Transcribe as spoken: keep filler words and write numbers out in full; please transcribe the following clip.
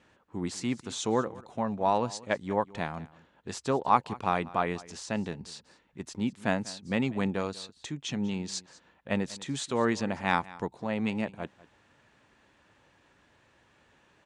who received the sword of Cornwallis at Yorktown, is still occupied by his descendants. Its neat fence, many windows, two chimneys, and its two stories and a half proclaiming it a